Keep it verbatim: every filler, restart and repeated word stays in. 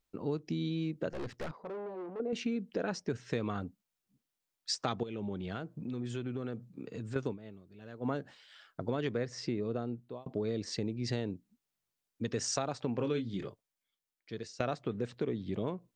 ότι τα τελευταία χρόνια η Ομόνοια έχει τεράστιο θέμα στα ΑΠΟΕΛ Ομόνοια. Νομίζω ότι αυτό είναι δεδομένο. Δηλαδή, ακόμα, ακόμα και πέρσι, όταν το ΑΠΟΕΛ σε νίκησε με τεσσάρα στον πρώτο γύρο και τεσσάρα στον δεύτερο γύρο,